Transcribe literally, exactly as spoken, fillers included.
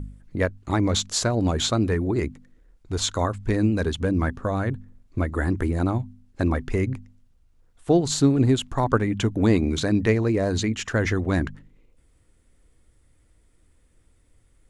Yet I must sell my Sunday wig, the scarf pin that has been my pride, my grand piano, and my pig. Full soon his property took wings, and daily as each treasure went,